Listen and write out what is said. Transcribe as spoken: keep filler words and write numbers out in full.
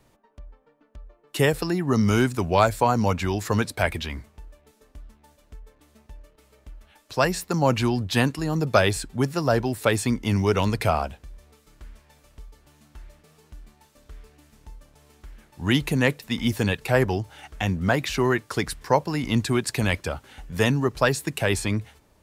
Carefully remove the Wi-Fi module from its packaging. Place the module gently on the base with the label facing inward on the card. Reconnect the Ethernet cable and make sure it clicks properly into its connector, then replace the casing